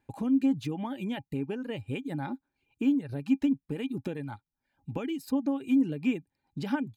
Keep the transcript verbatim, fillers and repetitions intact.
ᱡᱚᱠᱷᱚᱱ ᱜᱮ ᱡᱚᱢᱟᱜ ᱤᱧᱟᱹᱜ ᱴᱮᱵᱤᱞ ᱨᱮ ᱦᱮᱡ ᱮᱱᱟ, ᱤᱧ ᱨᱟᱹᱜᱤᱛᱮᱧ ᱯᱮᱨᱮᱡ ᱩᱛᱟᱹᱨ ᱮᱱᱟ ᱾ ᱵᱟᱹᱲᱤᱡ ᱥᱚ ᱫᱚ ᱤᱧ ᱞᱟᱹᱜᱤᱫ ᱡᱟᱦᱟᱱ